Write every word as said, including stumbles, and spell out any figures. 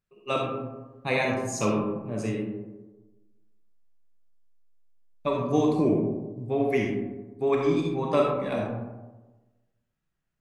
Lâm hay ăn thịt sống là gì? Không, vô thủ, vô vị, vô nhĩ, vô tâm, nghĩa là